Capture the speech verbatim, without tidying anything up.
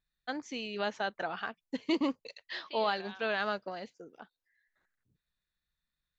si vas a trabajar o Sí, algún ah, programa como estos, va.